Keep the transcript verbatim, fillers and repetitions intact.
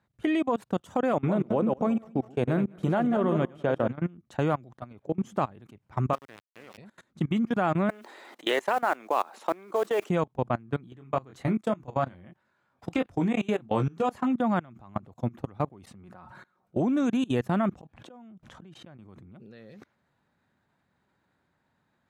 필리버스터 철회 없는 원포인트 국회는 비난 여론을 피하려는 자유한국당의 꼼수다 이렇게 반박을 했는데요. 지금 민주당은 예산안과 선거제 개혁 법안 등 이른바 그 쟁점 법안을 국회 본회의에 먼저 상정하는 방안도 검토를 하고 있습니다. 오늘이 예산안 법정 처리 시한이거든요. 네.